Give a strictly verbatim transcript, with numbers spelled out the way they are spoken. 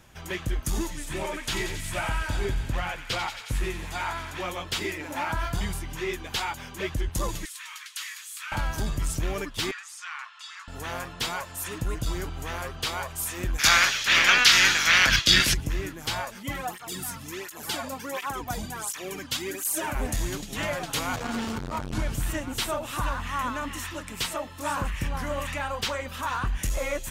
Make the groupies wanna get inside. Whip, ride, bop, sitting high while I'm getting high. Music hitting high. Make the groupies groupies wanna get inside. Whip, ride, bop, sit with whip, ride, bop, sitting high while I'm getting high. Music hitting high. Yeah, music hitting high. I'm real out right now. Wanna get inside. Whip, ride, bop. My whip sitting so high, and I'm just looking so fly. Girls gotta wave high.